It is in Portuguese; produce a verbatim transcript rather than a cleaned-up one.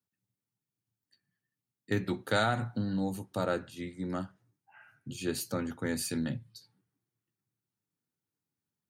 Educar um novo paradigma de gestão de conhecimento.